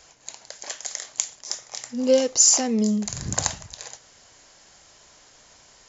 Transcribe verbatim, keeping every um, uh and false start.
Лепсамин.